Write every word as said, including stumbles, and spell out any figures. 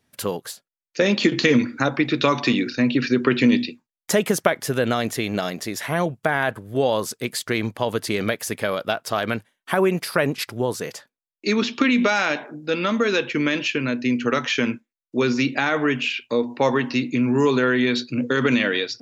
talks. Thank you, Tim. Happy to talk to you. Thank you for the opportunity. Take us back to the nineteen nineties. How bad was extreme poverty in Mexico at that time, and how entrenched was it? It was pretty bad. The number that you mentioned at the introduction was the average of poverty in rural areas and urban areas.